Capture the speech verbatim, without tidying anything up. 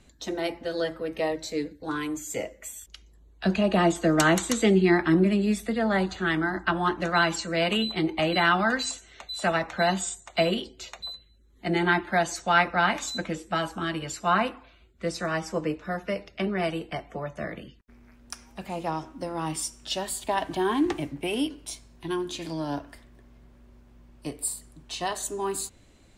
to make the liquid go to line six. Okay guys, the rice is in here. I'm gonna use the delay timer. I want the rice ready in eight hours. So I press eight, and then I press white rice because basmati is white. This rice will be perfect and ready at four thirty. Okay y'all, the rice just got done. It beeped, and I want you to look. It's just moist.